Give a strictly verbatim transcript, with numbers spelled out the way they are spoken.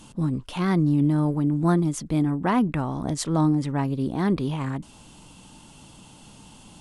One can, you know, when one has been a ragdoll as long as Raggedy Andy had.